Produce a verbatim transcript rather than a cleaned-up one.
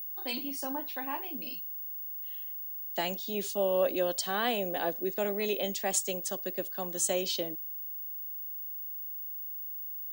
Thank you so much for having me. Thank you for your time. I've, we've got a really interesting topic of conversation.